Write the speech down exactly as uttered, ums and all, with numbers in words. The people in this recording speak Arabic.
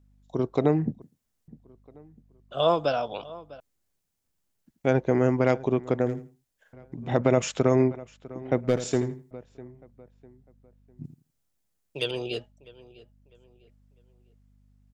كرة قدم. اه بلعبهم. أنا كمان بلعب كرة قدم. بحب ألعب شطرنج. بحب أرسم. جميل جدا.